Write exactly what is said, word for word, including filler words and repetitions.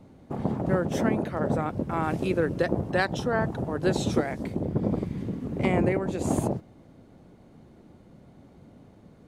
There are train cars on, on either that track or this track. And they were just